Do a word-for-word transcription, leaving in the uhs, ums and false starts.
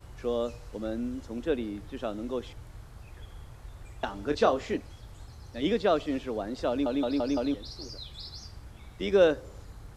说我们从这里至少能够学两个教训。那一个教训是玩笑，另外另外另外另外另外严肃的。第一个